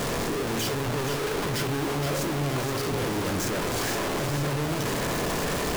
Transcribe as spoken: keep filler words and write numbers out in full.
sobre todo conseguir una mayor supervivencia.